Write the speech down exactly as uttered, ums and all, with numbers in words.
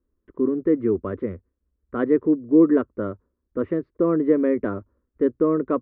करून तें जेवपाचें. ताजें खूब गोड लागता, तशेंच तण जें मेळटा, तें तण काप